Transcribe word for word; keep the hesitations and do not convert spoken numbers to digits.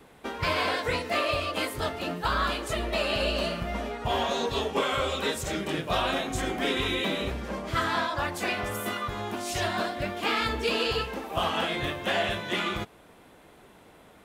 Everything is looking fine to me. All the world is too divine to me. How are tricks, sugar candy, fine and dandy.